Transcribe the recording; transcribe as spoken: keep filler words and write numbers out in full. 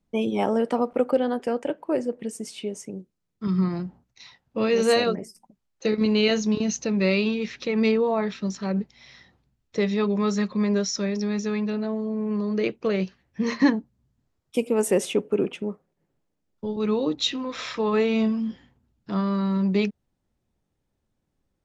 Tem ela, eu tava procurando até outra coisa pra assistir, assim, Uhum. uma Pois é, série eu mais. terminei as minhas também e fiquei meio órfã, sabe? Teve algumas recomendações, mas eu ainda não, não dei play. O que que você assistiu por último? Por último foi ah, Big